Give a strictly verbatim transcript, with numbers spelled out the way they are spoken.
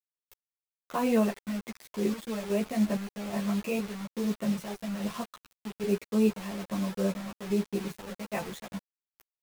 Kai oleks näiteks, kui usuelu etendamise ja evangeeliumi kuulutamise asemel hakkas kirik põhitähelepanu pöörama poliitilisele tegevusele.